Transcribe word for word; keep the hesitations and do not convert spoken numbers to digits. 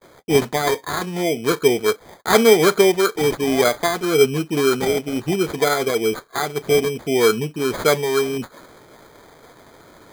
is by Admiral Rickover. Admiral Rickover is the uh, father of the nuclear navy. He was the guy that was advocating for nuclear submarines